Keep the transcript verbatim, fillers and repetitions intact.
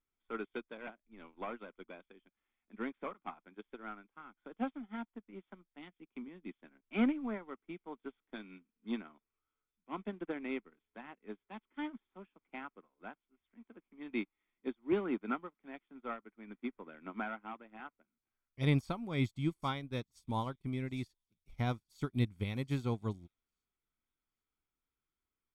sort of sit there, you know, largely at the gas station, and drink soda pop and just sit around and talk. So it doesn't have to be some fancy community center. Anywhere where people just can, you know, bump into their neighbors. That is, that's kind of social capital. That's the strength of a community is really the number of connections are between the people there, no matter how they happen. And in some ways, do you find that smaller communities have certain advantages over